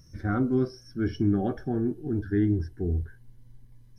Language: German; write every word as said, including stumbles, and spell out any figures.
Fernbus zwischen Nordhorn und Regensburg.